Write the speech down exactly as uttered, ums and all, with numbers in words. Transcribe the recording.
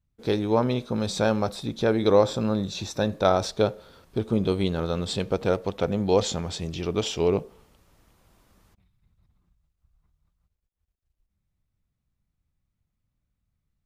Che gli uomini, come sai, un mazzo di chiavi grosso non gli ci sta in tasca, per cui indovina, lo danno sempre a te da portare in borsa, ma sei in giro da solo.